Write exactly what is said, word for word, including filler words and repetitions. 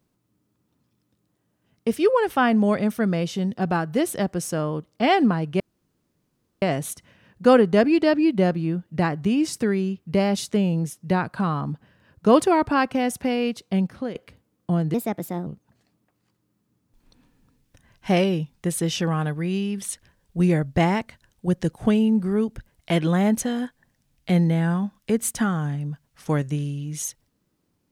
If you want to find more information about this episode and my guest, go to w w w dot these three dash things dot com. Go to our podcast page and click on this episode. Hey, this is Sharona Reeves. We are back with the Queen Group Atlanta, and now it's time for These